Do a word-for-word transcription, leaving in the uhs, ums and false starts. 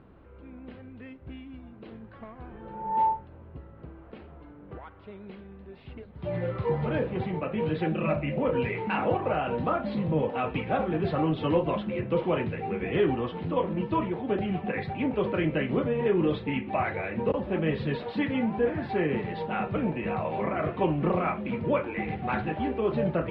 In the evening calm, watching the ships. Precios imbatibles en Rapimueble. Ahorra al máximo. Apilable de salón solo doscientos cuarenta y nueve euros. Dormitorio juvenil trescientos treinta y nueve euros. Y paga en doce meses sin intereses. Aprende a ahorrar con Rapimueble. Más de ciento ochenta